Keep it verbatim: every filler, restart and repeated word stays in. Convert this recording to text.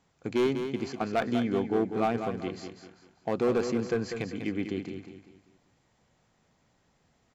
Again, it is unlikely you will go blind from this, although the symptoms can be irritating.